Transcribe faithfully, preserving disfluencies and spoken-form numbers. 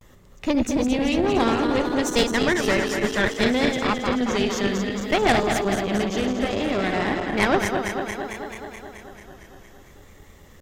Continuing along with mistake number six, which are image optimization fails when imaging the aorta. Now it's